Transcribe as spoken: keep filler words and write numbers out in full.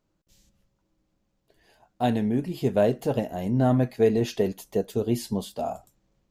Eine mögliche weitere Einnahmequelle stellt der Tourismus dar.